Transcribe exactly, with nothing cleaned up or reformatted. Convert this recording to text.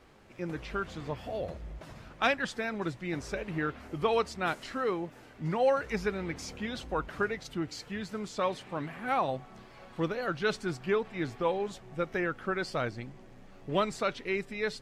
in the church as a whole. I understand what is being said here, though it's not true, nor is it an excuse for critics to excuse themselves from hell, for they are just as guilty as those that they are criticizing. One such atheist